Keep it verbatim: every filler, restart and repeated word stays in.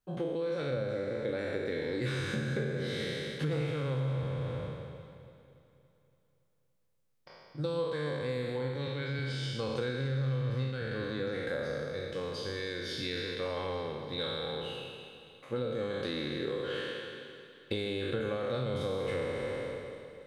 un poco desagradable que la gente te odia. Pero no, eh, voy dos veces, no, tres días a la oficina y dos días en casa. Entonces, sí es un trabajo, digamos, relativamente híbrido. Eh, pero la verdad me gusta mucho.